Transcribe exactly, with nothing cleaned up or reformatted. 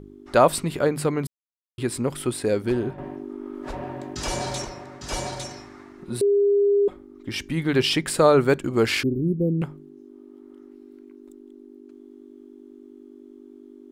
Ich darf es nicht einsammeln, ich es noch so sehr will. So. Gespiegeltes Schicksal wird überschrieben.